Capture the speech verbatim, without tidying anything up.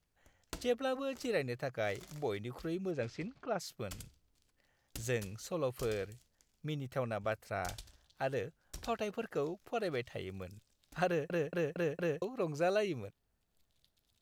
जेब्लाबो जिरायनो थाखाय बयनिख्रुइ मोजांसिन क्लासमोन। जों सल'फोर, मिनिथावना बाथ्रा आरो फावथाइफोरखौ फरायबाय थायोमोन आरो रंजालायोमोन।